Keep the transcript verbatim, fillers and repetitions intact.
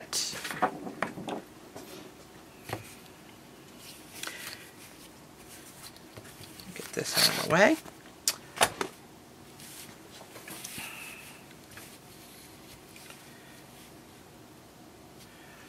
Get this out of the way.